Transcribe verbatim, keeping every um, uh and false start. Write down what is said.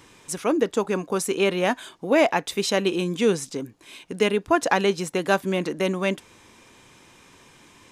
from the Tokyo-Mkosi area were artificially induced. The report alleges the government then went